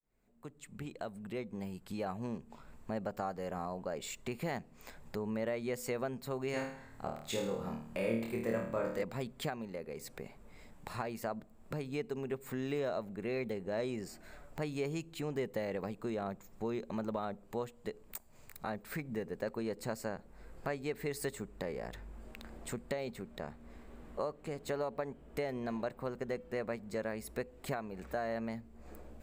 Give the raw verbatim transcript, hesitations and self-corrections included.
कुछ भी अपग्रेड नहीं किया हूँ, मैं बता दे रहा हूँ गाइस, ठीक है। तो मेरा ये सेवन्थ हो गया। अब चलो हम एट की तरफ बढ़ते हैं। भाई क्या मिलेगा इस पे भाई साहब? भाई ये तो मेरे फुल्ली अपग्रेड है गाइस। भाई यही क्यों देता है रे भाई? कोई आर्ट कोई मतलब आर्ट पोस्ट आउटफिट दे देता है कोई अच्छा सा। भाई ये फिर से छुट्टा यार, छुट्टा ही छुट्टा। ओके चलो अपन टेन नंबर खोल के देखते हैं भाई ज़रा इस पर क्या मिलता है हमें।